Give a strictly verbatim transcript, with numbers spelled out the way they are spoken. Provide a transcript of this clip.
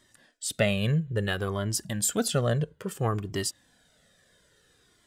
Spain, the Netherlands, and Switzerland performed this.